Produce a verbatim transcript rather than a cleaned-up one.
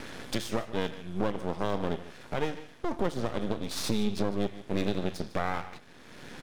disrupt their wonderful harmony. And then, well, questions like, have you got any seeds on you, any little bits of bark?